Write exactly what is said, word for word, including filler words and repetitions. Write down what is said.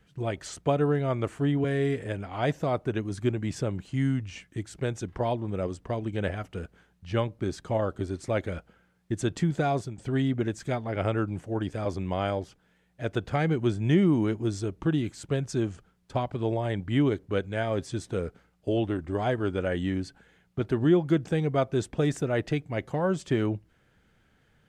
like sputtering on the freeway, and I thought that it was going to be some huge expensive problem that I was probably going to have to junk this car because it's like a it's a two thousand three, but it's got like one hundred forty thousand miles. At the time it was new, it was a pretty expensive top of the line Buick, but now it's just a older driver that I use. But the real good thing about this place that I take my cars to,